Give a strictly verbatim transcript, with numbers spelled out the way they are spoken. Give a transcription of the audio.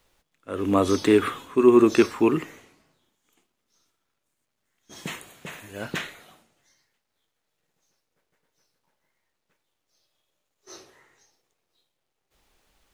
আৰু মাজতে সৰু সৰুকে ফুল ইয়া